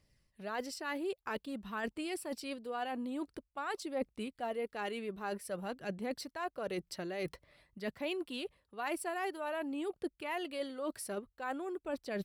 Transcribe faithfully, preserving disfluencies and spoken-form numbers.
राजशाही आकि भारतीय सचिव द्वारा नियुक्त पाँच व्यक्ति कार्यकारी विभागसभक अध्यक्षता करैत छलथि, जखनि कि वायसराय द्वारा नियुक्त कयल गेल लोकसभ कानून पर चर्चा